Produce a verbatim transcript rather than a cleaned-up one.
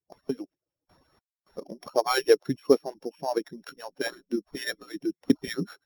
raison. On travaille à plus de soixante pour cent avec une clientèle de P M E et de T P E.